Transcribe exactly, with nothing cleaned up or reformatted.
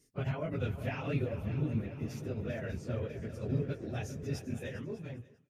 But however, the value of movement is still there. And so if it's a little bit less distance that you're moving,